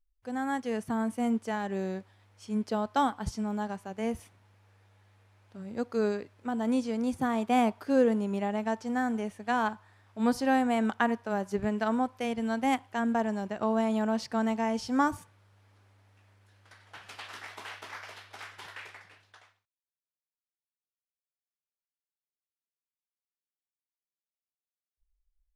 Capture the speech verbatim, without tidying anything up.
ひゃくななじゅうさんセンチある身長と足の長さです。よくまだにじゅうにさいでクールに見られがちなんですが、面白い面もあるとは自分で思っているので、頑張るので応援よろしくお願いします。